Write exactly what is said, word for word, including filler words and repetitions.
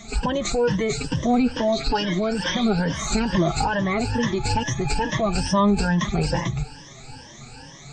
twenty-four bit forty-four point one kilohertz sampler automatically detects the tempo of a song during playback.